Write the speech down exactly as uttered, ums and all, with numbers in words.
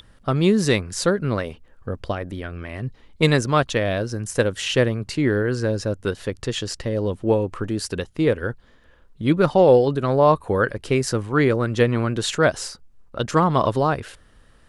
"Amusing, certainly," replied the young man, inasmuch as, instead of shedding tears as at the fictitious tale of woe produced at a theatre, you behold in a law court a case of real and genuine distress, a drama of life.